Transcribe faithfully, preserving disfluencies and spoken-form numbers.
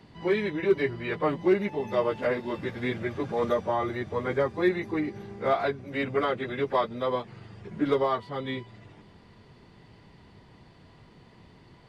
कोई भी वीडियो देखती है भावें कोई भी पाਉਂਦਾ ਵਾ चाहे गुरप्रीत वीर मिंटू पाਉਂਦਾ पाल वीर पाਉਂਦਾ ਜਾਂ कोई भी कोई वीर बना के वीडियो पा दिंदा वा भी लवारसां दी